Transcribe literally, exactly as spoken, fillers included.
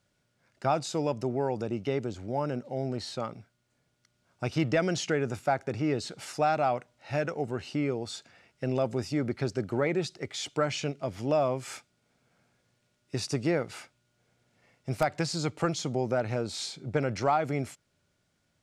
God so loved the world that he gave his one and only Son. Like he demonstrated the fact that he is flat out head over heels in love with you, because the greatest expression of love is to give. In fact, this is a principle that has been a driving